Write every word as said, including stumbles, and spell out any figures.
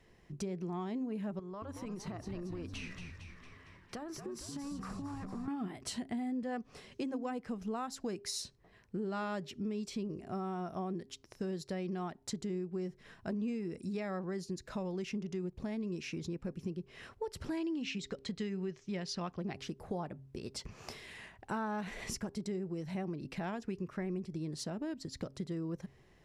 deadline. We have a lot of things happening which doesn't seem quite right. And uh, in the wake of last week's large meeting uh, on Thursday night to do with a new Yarra Residents Coalition to do with planning issues, and you're probably thinking, what's planning issues got to do with yeah, cycling? Actually, quite a bit. Uh, it's got to do with how many cars we can cram into the inner suburbs. It's got to do with